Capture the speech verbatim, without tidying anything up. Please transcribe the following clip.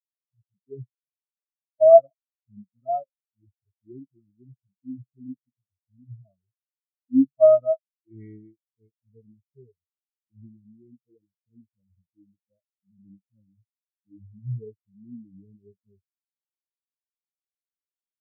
para comprar a los presidentes de algunos partidos políticos que se han dejado y para eh, eh, adormecer el lineamiento de la prensa de la República Dominicana de los más de ocho mil millones de pesos.